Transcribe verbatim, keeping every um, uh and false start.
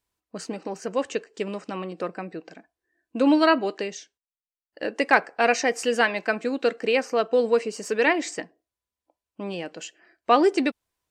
усмехнулся Вовчик, кивнув на монитор компьютера. Думал, работаешь. Ты как, орошать слезами компьютер, кресло, пол в офисе собираешься? Нет уж, полы тебе